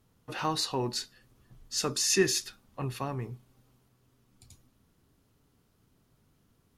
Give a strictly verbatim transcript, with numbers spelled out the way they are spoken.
households subsist on farming.